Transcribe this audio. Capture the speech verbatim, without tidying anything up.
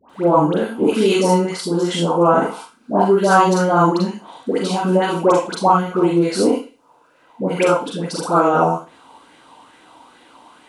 Wonder, which is in this position of life, and resides in London, that you have never dropped one previously. We dropped Mister Carlyle.